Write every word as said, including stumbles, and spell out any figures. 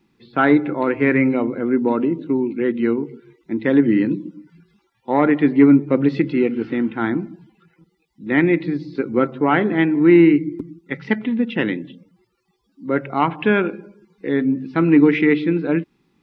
sight or hearing of everybody through radio and television, or it is given publicity at the same time, then it is worthwhile, and we accepted the challenge. But after uh, some negotiations,